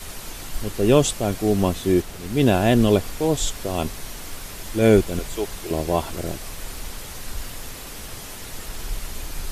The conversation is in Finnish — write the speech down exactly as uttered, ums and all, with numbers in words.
Mutta jostain kumman syystä, niin minä en ole koskaan löytänyt Suppilan vahvereita.